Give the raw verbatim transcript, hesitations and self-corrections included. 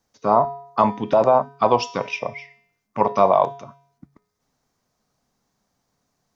Està amputada a dos terços, portada alta.